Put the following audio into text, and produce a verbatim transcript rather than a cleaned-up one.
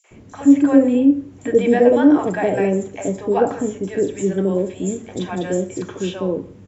Consequently, the development of guidelines as to what constitutes reasonable fees and charges is crucial.